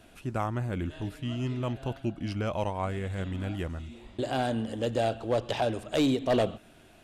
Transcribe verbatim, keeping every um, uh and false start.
في دعمها للحوثيين لم تطلب إجلاء رعاياها من اليمن. الآن لدى قوات التحالف أي طلب